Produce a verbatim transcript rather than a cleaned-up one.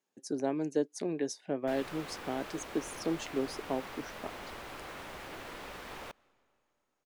Zusammensetzung des Verwaltungsrates bis zum Schluss aufgespart.